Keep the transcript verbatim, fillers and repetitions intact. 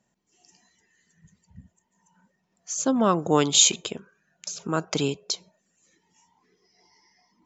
Самогонщики смотреть.